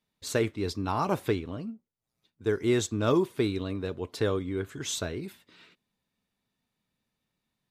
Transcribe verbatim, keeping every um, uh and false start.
Safety is not a feeling. There is no feeling that will tell you if you're safe.